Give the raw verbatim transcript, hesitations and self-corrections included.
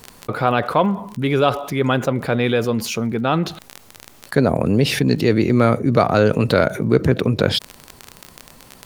Arcana Punkt com. Wie gesagt, die gemeinsamen Kanäle sonst schon genannt. Genau, und mich findet ihr wie immer überall unter Whippet unter